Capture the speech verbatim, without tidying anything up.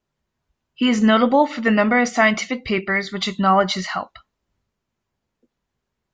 He is notable for the number of scientific papers which acknowledge his help.